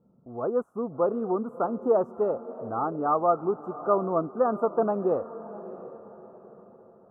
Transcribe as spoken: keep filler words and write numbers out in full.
ವಯಸ್ಸು ಬರೀ ಒಂದು ಸಂಖ್ಯೆ ಅಷ್ಟೇ. ನಾನ್ ಯಾವಾಗ್ಲೂ ಚಿಕ್ಕವನು ಅಂತಲೇ ಅನ್ಸತ್ತೆ ನಂಗೆ.